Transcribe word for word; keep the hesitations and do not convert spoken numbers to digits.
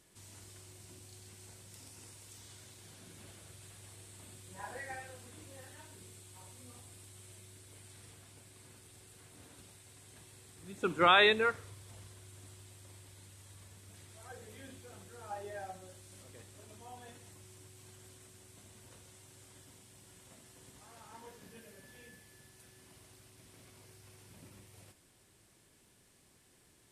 Need some dry in there? I could use some dry, yeah, but okay. For the moment, I don't know how much is in the machine.